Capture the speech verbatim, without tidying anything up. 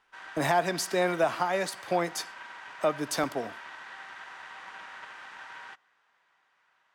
and had him stand at the highest point of the temple.